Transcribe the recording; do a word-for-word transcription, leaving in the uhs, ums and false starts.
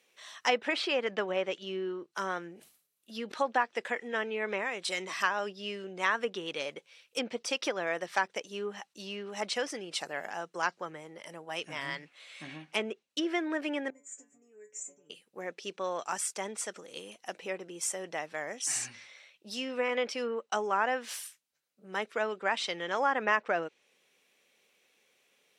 I appreciated the way that you um, you pulled back the curtain on your marriage and how you navigated, in particular, the fact that you you had chosen each other, a Black woman and a white man, mm-hmm. Mm-hmm. and even living in the midst of New York City, where people ostensibly appear to be so diverse, mm-hmm. you ran into a lot of microaggression and a lot of macro.